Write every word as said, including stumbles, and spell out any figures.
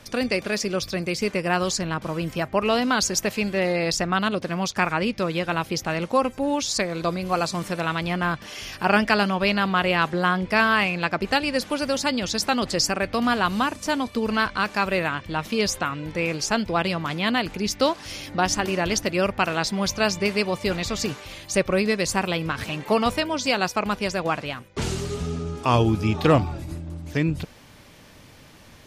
treinta y tres y los treinta y siete grados en la provincia. Por lo demás, este fin de semana lo tenemos cargadito. Llega la fiesta del Corpus, el domingo a las once de la mañana arranca la novena Marea Blanca en la capital y después de dos años, esta noche se retoma la marcha nocturna a Cabrera. La fiesta del santuario mañana, el Cristo va a salir al exterior para las muestras de devoción. Eso sí, se prohíbe besar la imagen. Conocemos ya las farmacias de guardia. Auditron, centro